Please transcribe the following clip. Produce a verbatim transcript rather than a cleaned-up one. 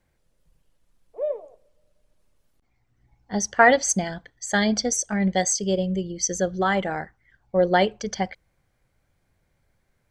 As part of SNAP, scientists are investigating the uses of LiDAR, or light detection.